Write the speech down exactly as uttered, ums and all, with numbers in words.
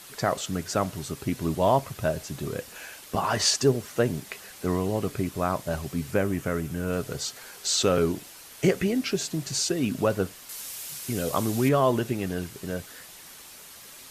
picked out some examples of people who are prepared to do it, but I still think there are a lot of people out there who'll be very, very nervous. So it'd be interesting to see whether, you know, I mean, we are living in a in a